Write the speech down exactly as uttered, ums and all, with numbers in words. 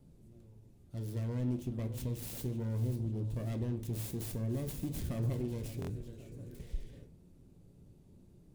از زمانی که بچهش سه ماهه بود و تا الان که سه ساله هیچ خبری نشد.